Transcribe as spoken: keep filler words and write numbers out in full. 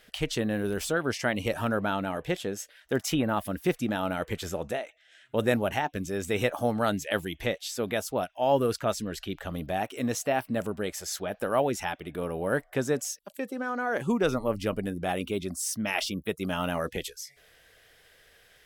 kitchen or their servers trying to hit one hundred mile an hour pitches, they're teeing off on fifty mile an hour pitches all day. Well, then what happens is they hit home runs every pitch. So guess what? All those customers keep coming back, and the staff never breaks a sweat. They're always happy to go to work because it's a fifty mile an hour. Who doesn't love jumping in the batting cage and smashing fifty mile an hour pitches?